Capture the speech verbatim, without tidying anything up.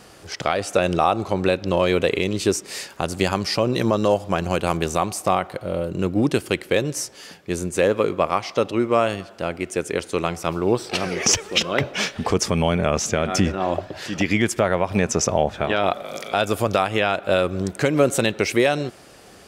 streichst deinen Laden komplett neu oder ähnliches. Also wir haben schon immer noch, ich meine, heute haben wir Samstag, äh, eine gute Frequenz. Wir sind selber überrascht darüber. Da geht es jetzt erst so langsam los. Wir haben kurz vor neun. Kurz vor neun erst, ja. ja die, genau. die, die Riegelsberger wachen jetzt erst auf. Ja, ja, also von daher ähm, können wir uns da nicht beschweren.